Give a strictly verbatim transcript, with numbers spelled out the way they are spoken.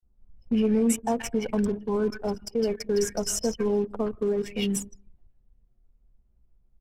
He remains active on the board of directors of several corporations.